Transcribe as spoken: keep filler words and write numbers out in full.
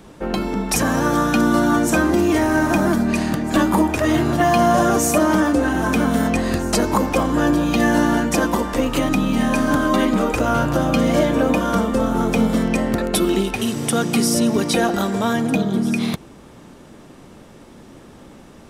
Tanzania nakupenda sana, takupambania, takupigania, wendo baba, wendo mama. Tuliitwa kisiwa cha amani.